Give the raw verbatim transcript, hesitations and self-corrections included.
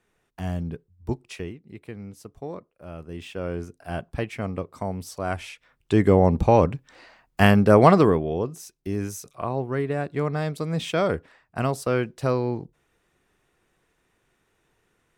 and BookCheat, you can support uh, these shows at patreon.com slash do go on pod. And uh, one of the rewards is I'll read out your names on this show and also tell